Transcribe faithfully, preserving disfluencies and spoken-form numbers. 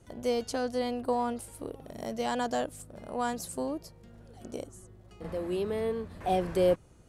The children go on food, uh, the another one's food, like this. The women have the